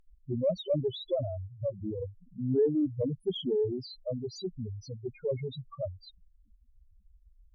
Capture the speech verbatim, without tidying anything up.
You must understand, my dear, the early beneficiaries of the recipients of the treasures of Christ.